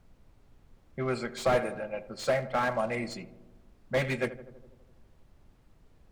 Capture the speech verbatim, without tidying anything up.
He was excited and at the same time uneasy. Maybe the